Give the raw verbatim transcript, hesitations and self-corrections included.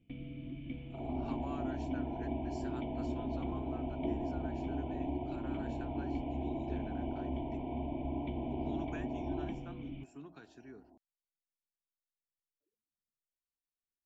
hava araçları üretmesi, hatta son zamanlarda deniz araçları ve kara araçlarla ciddi bir ilerleme kaydettik. Bu konu bence Yunanistan uykusunu kaçırıyor.